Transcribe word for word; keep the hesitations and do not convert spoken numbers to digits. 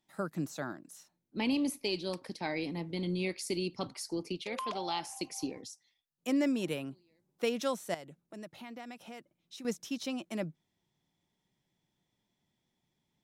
her concerns. My name is Thejal Katari, and I've been a New York City public school teacher for the last six years. In the meeting, Thejal said when the pandemic hit, she was teaching in a